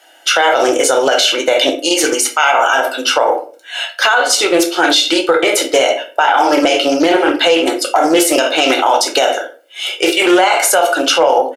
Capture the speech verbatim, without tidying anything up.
Traveling is a luxury that can easily spiral out of control. College students plunge deeper into debt by only making minimum payments or missing a payment altogether. If you lack self-control,